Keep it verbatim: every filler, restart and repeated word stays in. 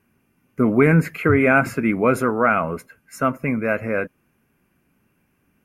The wind's curiosity was aroused, something that had